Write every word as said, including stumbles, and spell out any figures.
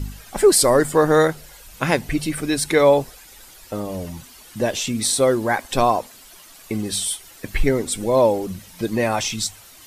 I feel sorry for her. I have pity for this girl, um, that she's so wrapped up in this appearance world that now she's